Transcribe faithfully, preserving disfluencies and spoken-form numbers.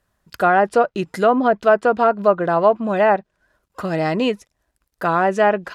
काळाचो इतलो म्हत्वाचो भाग वगडावप म्हळ्यार खऱ्यांनीच काळजार